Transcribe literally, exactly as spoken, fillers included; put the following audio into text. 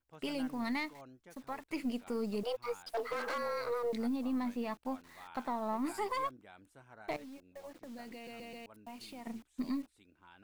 Di lingkungannya suportif gitu. Jadi masih alhamdulillahnya dia masih aku ketolong kayak gitu sebagai pressure.